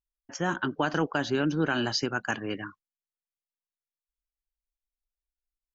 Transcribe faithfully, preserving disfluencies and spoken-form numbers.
en quatre ocasions durant la seva carrera.